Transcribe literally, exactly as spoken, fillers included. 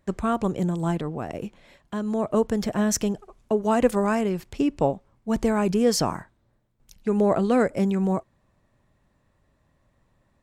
the problem in a lighter way. I'm more open to asking a wider variety of people what their ideas are. You're more alert and you're more